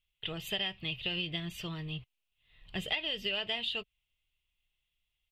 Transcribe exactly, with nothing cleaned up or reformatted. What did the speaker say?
szeretnék röviden szólni. Az előző adások